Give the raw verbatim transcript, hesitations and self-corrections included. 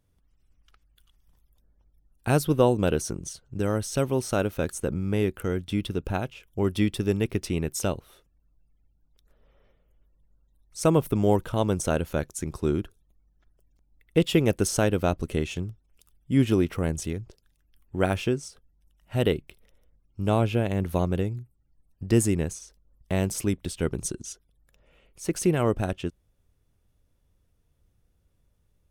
As with all medicines, there are several side effects that may occur due to the patch or due to the nicotine itself. Some of the more common side effects include itching at the site of application, usually transient, rashes, headache, nausea and vomiting, dizziness, and sleep disturbances. sixteen-hour patches